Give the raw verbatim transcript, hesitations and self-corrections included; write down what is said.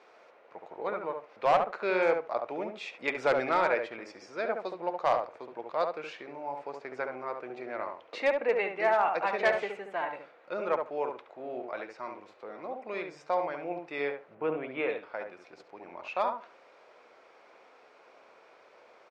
procurorilor, doar că atunci examinarea acelei sesizări a fost blocată. A fost blocată și nu a fost examinată în general. Ce prevedea deci, acea sesizare? În raport cu Alexandru Stoianoglu existau mai multe bănuieli, haideți să le spunem așa,